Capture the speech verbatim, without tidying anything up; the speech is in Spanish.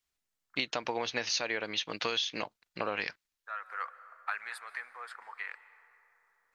y tampoco es necesario ahora mismo, entonces no, no lo haría. Claro, pero al mismo tiempo es como que